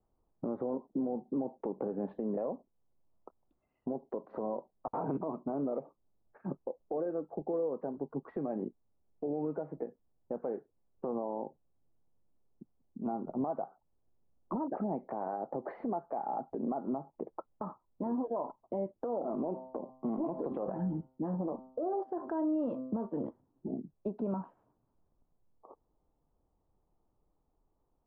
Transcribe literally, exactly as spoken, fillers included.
でもそう、も、もっとプレゼンしていいんだよ。もっとその、あの、なんだろう。お俺の心をちゃんと徳島に赴かせて、やっぱり、その、なんだ、まだ、まだ。都内か、徳島かってまだなってるか。あ、なるほど。えっと、うんもっと、うん、もっとちょうだい。うんなるほど。大阪にまずね、うん行きます。